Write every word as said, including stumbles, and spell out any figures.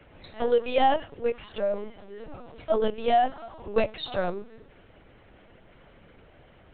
Olivia Wickstrom. Olivia Wickstrom.